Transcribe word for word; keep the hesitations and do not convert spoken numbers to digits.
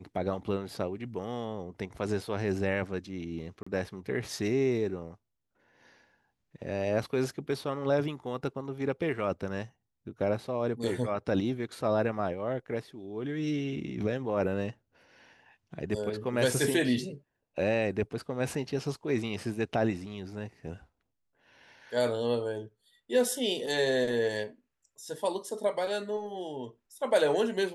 Tem que pagar um plano de saúde bom, tem que fazer sua reserva de pro décimo terceiro. É as coisas que o pessoal não leva em conta quando vira P J, né? O cara só olha o P J ali, vê que o salário é maior, cresce o olho e vai embora, né? Aí depois É, e vai começa a ser feliz, sentir. né? É, depois começa a sentir essas coisinhas, esses detalhezinhos, né, cara? Caramba, velho. E assim, é, você falou que você trabalha no. Você trabalha onde mesmo?